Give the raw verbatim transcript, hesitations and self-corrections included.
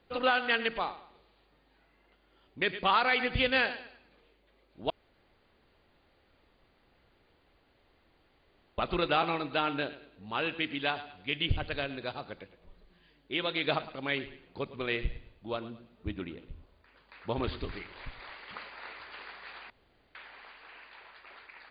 දාන්න යන්න එපා. මේ පාරයිද තියෙන වතුර දානවන දාන්න මල් පිපිලා ගෙඩි හට ගන්න ගහකට. ඒ වගේ ගහක් තමයි කොත්මලේ ගුවන් විදුලිය. බොහොම ස්තුතියි.